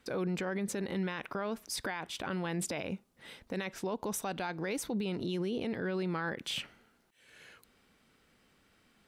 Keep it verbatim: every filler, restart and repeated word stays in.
Odin Jorgensen and Matt Groth scratched on Wednesday. The next local sled dog race will be in Ely in early March.